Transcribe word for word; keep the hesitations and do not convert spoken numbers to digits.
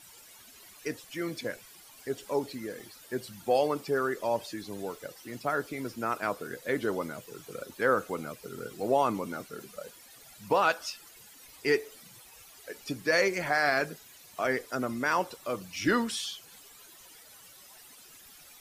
It's June tenth. It's O T As. It's voluntary off-season workouts. The entire team is not out there yet. A J wasn't out there today. Derek wasn't out there today. Lawan wasn't out there today. But it today had a, an amount of juice